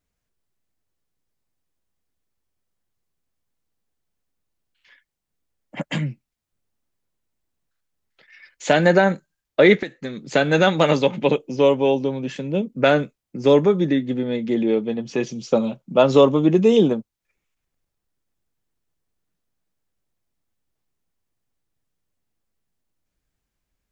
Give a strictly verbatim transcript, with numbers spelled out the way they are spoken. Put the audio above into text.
Sen neden ayıp ettim? Sen neden bana zorba zorba olduğumu düşündün? Ben zorba biri gibi mi geliyor benim sesim sana? Ben zorba biri değildim.